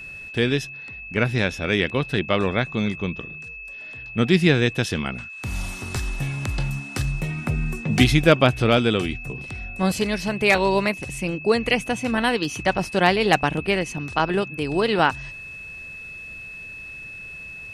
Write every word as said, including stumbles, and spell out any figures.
Ustedes, gracias a Saray Acosta y Pablo Rasco en el control. Noticias de esta semana. Visita pastoral del obispo. Monseñor Santiago Gómez se encuentra esta semana de visita pastoral en la parroquia de San Pablo de Huelva.